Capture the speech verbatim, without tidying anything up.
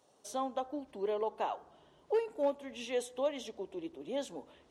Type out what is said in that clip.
da cultura local. O encontro de gestores de cultura e turismo